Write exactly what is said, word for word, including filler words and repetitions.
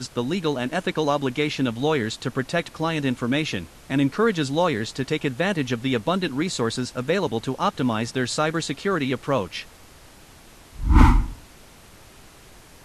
the legal and ethical obligation of lawyers to protect client information, and encourages lawyers to take advantage of the abundant resources available to optimize their cybersecurity approach.